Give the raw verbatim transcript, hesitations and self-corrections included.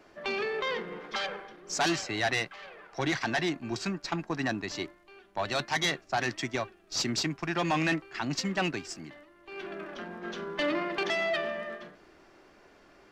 쌀 세 알에 보리 한 알이 무슨 참고되냐는 듯이 뻐젓하게 쌀을 죽여 심심풀이로 먹는 강심장도 있습니다.